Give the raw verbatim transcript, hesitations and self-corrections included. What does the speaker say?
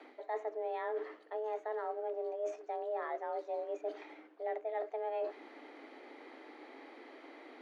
पता सच में यार कहीं ऐसा ना हो कि मैं ज़िंदगी से जंग ही हार जाऊँ। ज़िंदगी से लड़ते लड़ते मैं कहीं